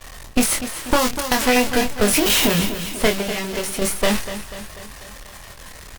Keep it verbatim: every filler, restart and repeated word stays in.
"Is that a very good position?" said the younger sister.